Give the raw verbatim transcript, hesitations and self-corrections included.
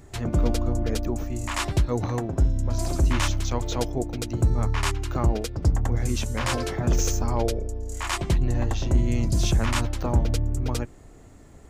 نم كوكو لا توفيه هو هو ما صدقتيش تاو تاو خوكم ديما كاو وعيش معاهم بحال الصاو حنا جايين تشعلنا الضو المغرب